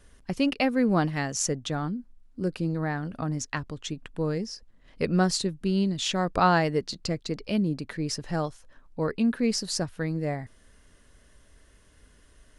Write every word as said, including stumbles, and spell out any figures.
"I think everyone has," said John, looking around on his apple-cheeked boys. It must have been a sharp eye that detected any decrease of health or increase of suffering there.